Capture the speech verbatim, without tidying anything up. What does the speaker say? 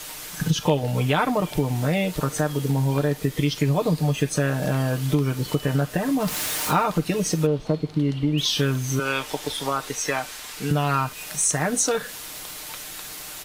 книжковому ярмарку. Ми про це будемо говорити трішки згодом, тому що це е, дуже дискутивна тема. А хотілося б все-таки більше сфокусуватися на сенсах